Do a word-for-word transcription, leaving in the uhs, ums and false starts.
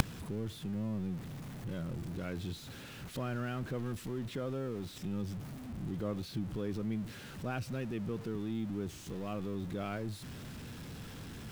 of course, you know, and yeah, guys just flying around covering for each other. It was, you know, regardless who plays. I mean, last night they built their lead with a lot of those guys.